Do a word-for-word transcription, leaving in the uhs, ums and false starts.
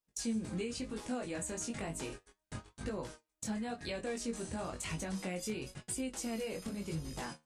아침 네 시부터 여섯 시까지 또 저녁 여덟 시부터 자정까지 세 차례 보내드립니다.